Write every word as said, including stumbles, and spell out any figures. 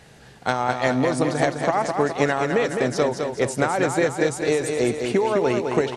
Uh, and Muslims have prospered in our midst. And so it's not as if this is a purely Christian